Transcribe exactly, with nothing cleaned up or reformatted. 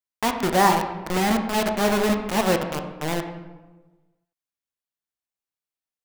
After that, the man tried harder than ever to